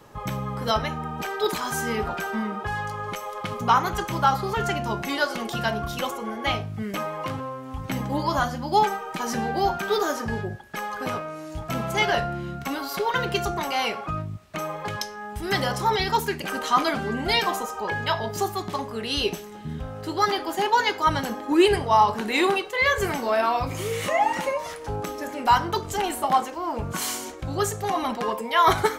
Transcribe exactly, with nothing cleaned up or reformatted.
그 다음에 또 다시 읽어. 음. 만화책보다 소설책이 더 빌려주는 기간이 길었었는데 음. 보고 다시 보고 다시 보고 또 다시 보고. 그래서 이 책을 보면서 소름이 끼쳤던 게 분명 내가 처음에 읽었을 때 그 단어를 못 읽었었거든요. 없었었던 글이 두 번 읽고 세 번 읽고 하면은 보이는 거야. 그 내용이 틀려지는 거예요. 제가 좀 난독증이 있어가지고 보고 싶은 것만 보거든요.